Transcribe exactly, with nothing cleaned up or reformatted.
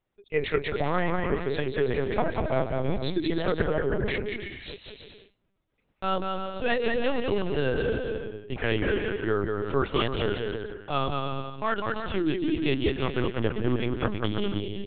intertwined with the things that they're talking about. You know, um, the because your your first answer, um, part of the two is you get something kind of moving from the